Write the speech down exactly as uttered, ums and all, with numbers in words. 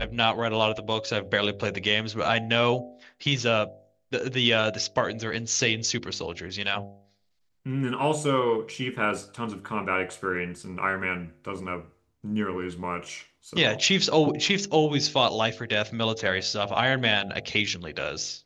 I've not read a lot of the books. I've barely played the games, but I know he's a the the uh, the Spartans are insane super soldiers, you know. Mm, And also, Chief has tons of combat experience, and Iron Man doesn't have nearly as much. Yeah, So, Chief's al Chief's always fought life or death military stuff. Iron Man occasionally does.